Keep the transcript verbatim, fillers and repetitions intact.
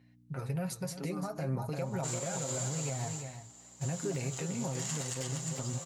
rồi thì nó nó sẽ tiến hóa thành một cái giống lồng gì đó, rồi là nuôi gà, và nó cứ đẻ trứng rồi rồi, rồi, rồi